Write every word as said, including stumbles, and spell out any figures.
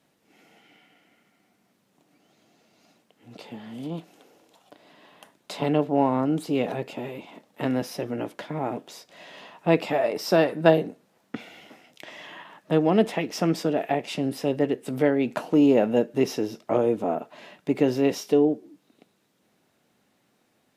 Okay. Ten of Wands, yeah, okay. And the Seven of Cups. Okay, so they they want to take some sort of action so that it's very clear that this is over. Because they're still